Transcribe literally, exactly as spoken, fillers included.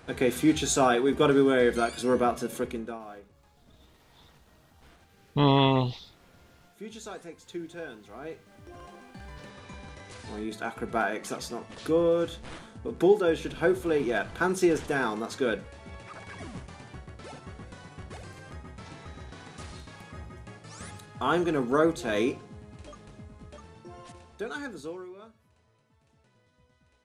Okay, future sight. We've got to be wary of that because we're about to frickin' die. Hmm. Future sight takes two turns, right? Oh, I used acrobatics. That's not good. But bulldoze should hopefully, yeah. Pansear's down. That's good. I'm gonna rotate. Don't I have the Zorua?